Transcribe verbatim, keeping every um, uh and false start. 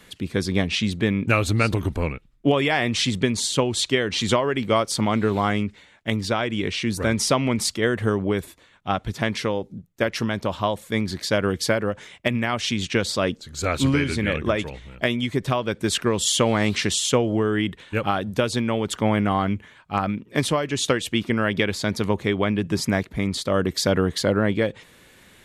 because, again, she's been... Now, it's a mental component. Well, yeah, and she's been so scared. She's already got some underlying anxiety issues. Right. Then someone scared her with uh, potential detrimental health things, et cetera, et cetera. And now she's just like losing it. Like, yeah. And you could tell that this girl's so anxious, so worried, yep. uh, doesn't know what's going on. Um, and so I just start speaking to her. I get a sense of, okay, when did this neck pain start, et cetera, et cetera. I get...